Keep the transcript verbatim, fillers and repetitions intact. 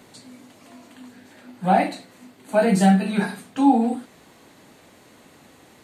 right? For example, you have two